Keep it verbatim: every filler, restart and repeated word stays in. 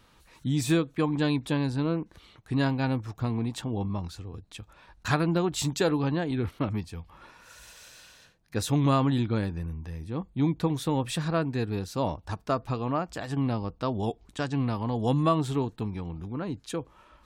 이수혁 병장 입장에서는 그냥 가는 북한군이 참 원망스러웠죠. 가란다고 진짜로 가냐? 이런 마음이죠. 그러니까 속마음을 읽어야 되는데, 그죠? 융통성 없이 하란 대로 해서 답답하거나 짜증나거나, 짜증나거나 원망스러웠던 경우 누구나 있죠.